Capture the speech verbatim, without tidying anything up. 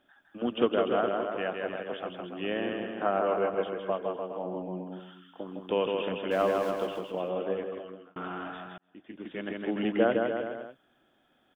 mucho que hablar, porque hace las cosas muy bien, cada orden de sus pagos con, con todos sus empleados, con todos sus jugadores, con las instituciones públicas.